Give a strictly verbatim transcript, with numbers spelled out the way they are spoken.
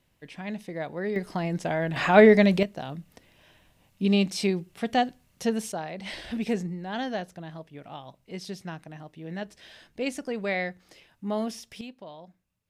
You're trying to figure out where your clients are and how you're going to get them. You need to put that to the side because none of that's going to help you at all. It's just not going to help you. And that's basically where most people